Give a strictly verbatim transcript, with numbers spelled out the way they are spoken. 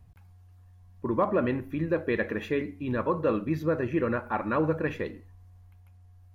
Probablement fill de Pere Creixell i nebot del bisbe de Girona Arnau de Creixell.